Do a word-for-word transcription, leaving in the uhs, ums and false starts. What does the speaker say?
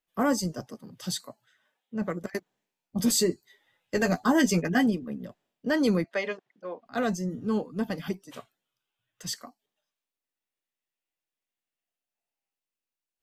アラジンだったと思う、確か。だからだい、私、え、だからアラジンが何人もいるの。何人もいっぱいいるんだけど、アラジンの中に入ってた。確か。